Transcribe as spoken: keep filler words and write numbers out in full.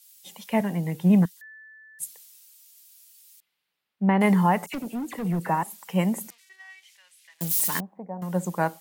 Leichtigkeit und Energie machen. Meinen heutigen Interviewgast kennst du vielleicht aus deinen zwanzigern oder sogar